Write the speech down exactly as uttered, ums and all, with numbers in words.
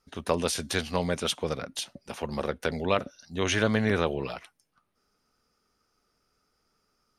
total de set-cents nou metres quadrats, de forma rectangular, lleugerament irregular.